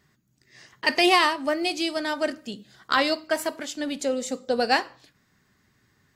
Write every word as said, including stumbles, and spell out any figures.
आता ह्या वन्यजीवनावरती आयोग कसा प्रश्न विचारू शकतो बघा.